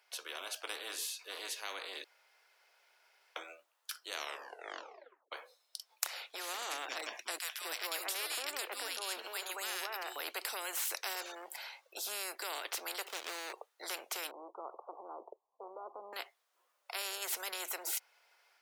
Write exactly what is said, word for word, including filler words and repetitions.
to be honest, but it is it is how it is. Um, yeah. You are a, a good boy, and you're clearly a good boy even when you were a boy, because um, you got, I mean, looking at your LinkedIn, you got something like eleven A's, many of them